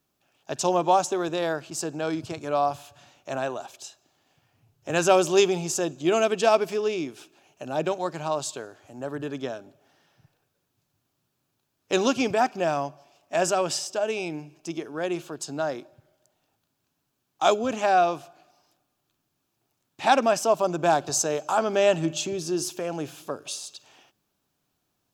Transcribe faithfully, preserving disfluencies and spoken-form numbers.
I told my boss they were there. He said, no, you can't get off. And I left. And as I was leaving, he said, you don't have a job if you leave. And I don't work at Hollister, and never did again. And looking back now, as I was studying to get ready for tonight, I would have patted myself on the back to say, I'm a man who chooses family first.